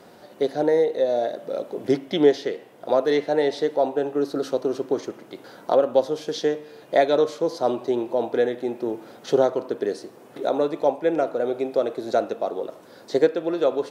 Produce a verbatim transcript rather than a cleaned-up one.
এখানে ভিকটিম এসে আমাদের এখানে এসে কমপ্লেন করেছিল সতেরোশো পঁয়ষট্টিটি, আমরা বছর শেষে এগারোশো সামথিং কমপ্লেনের কিন্তু সুরাহা করতে পেরেছি। আমরা যদি কমপ্লেন না করি আমি কিন্তু অনেক কিছু জানতে পারবো না। সেক্ষেত্রে বলি যে অবশ্যই